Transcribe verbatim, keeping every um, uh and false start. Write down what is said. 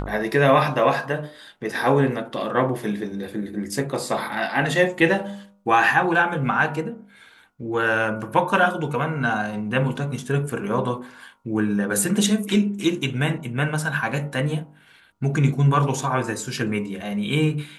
بعد كده واحدة واحدة بتحاول انك تقربه في ال- في ال- في ال- في السكة الصح. انا شايف كده، وهحاول اعمل معاه كده. وبفكر اخده كمان، ان زي ما قلت لك نشترك في الرياضة. وال... بس انت شايف ايه ال- ايه الادمان ادمان مثلا حاجات تانية ممكن يكون برضه صعب زي السوشيال ميديا؟ يعني ايه